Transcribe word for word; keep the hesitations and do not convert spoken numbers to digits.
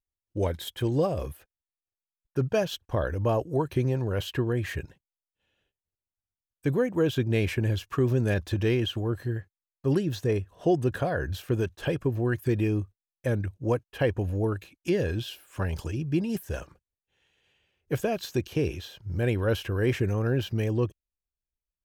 What's to love? The best part about working in restoration. The Great Resignation has proven that today's worker believes they hold the cards for the type of work they do and what type of work is, frankly, beneath them. If that's the case, many restoration owners may look